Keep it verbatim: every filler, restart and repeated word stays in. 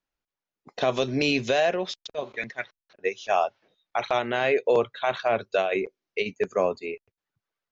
Cafodd nifer o swyddogion carchar eu lladd a rhannau o'r carchardai eu difrodi.